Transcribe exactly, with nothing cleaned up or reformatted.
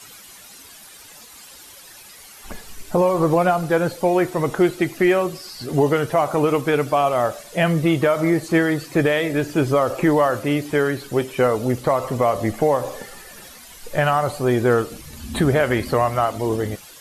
Hello everyone, I'm Dennis Foley from Acoustic Fields. We're going to talk a little bit about our M D W series today. This is our Q R D series, which uh, we've talked about before. And honestly, they're too heavy, so I'm not moving it.